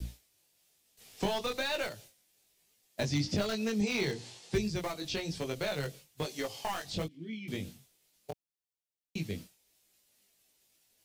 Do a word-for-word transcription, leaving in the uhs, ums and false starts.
For the better. As he's telling them here, things are about to change for the better, but your hearts are grieving. Grieving.